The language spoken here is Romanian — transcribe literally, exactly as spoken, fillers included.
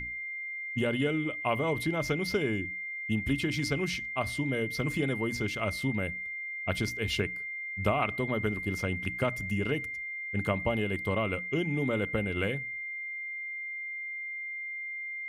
Iar el avea opțiunea să nu se implice și să nu-și asume, să nu fie nevoit să-și asume acest eșec. Dar, tocmai pentru că el s-a implicat direct în campania electorală în numele P N L,